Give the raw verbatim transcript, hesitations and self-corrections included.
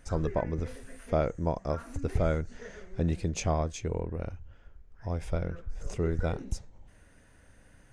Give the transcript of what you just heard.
on the bottom of the phone, of the phone, and you can charge your uh, iPhone through that.